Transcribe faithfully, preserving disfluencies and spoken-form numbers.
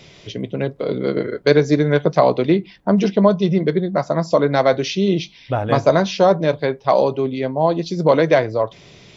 بشه، میتونه بره زیر نرخ تعادلی. همینجور که ما دیدیم، ببینید مثلا سال نود و شش بله. مثلا شاید نرخ تعادلی ما یه چیزی بالای ده هزار